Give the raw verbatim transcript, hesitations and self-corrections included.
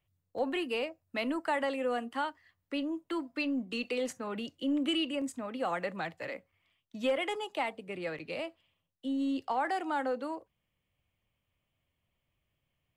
ಒಬ್ಬರಿಗೆ menu ಕಾರ್ಡಲ್ಲಿರುವಂಥ pin to pin details ನೋಡಿ ingredients ನೋಡಿ ಆರ್ಡರ್ ಮಾಡ್ತಾರೆ. ಎರಡನೇ ಕ್ಯಾಟಗರಿ ಅವರಿಗೆ ಈ ಆರ್ಡರ್ ಮಾಡೋದು